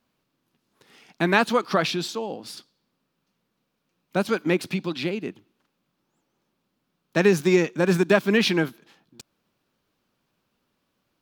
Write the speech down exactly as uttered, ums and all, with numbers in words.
And that's what crushes souls. That's what makes people jaded. That is the, that is the definition of